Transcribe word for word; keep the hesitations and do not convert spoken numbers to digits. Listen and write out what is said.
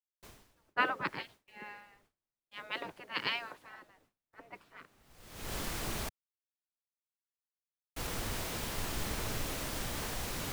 يفضلوا بقى ي- يعملوا كده. ايوه فعلا، عندك حق.